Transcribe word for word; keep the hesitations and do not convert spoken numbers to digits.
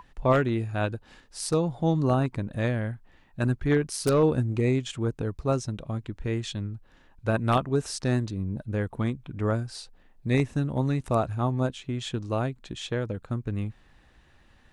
party had so homelike an air, and appeared so engaged with their pleasant occupation, that notwithstanding their quaint dress, Nathan only thought how much he should like to share their company.